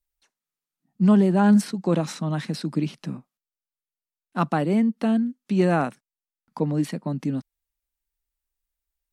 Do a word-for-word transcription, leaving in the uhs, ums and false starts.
no le dan su corazón a Jesucristo. Aparentan piedad, como dice a continuación.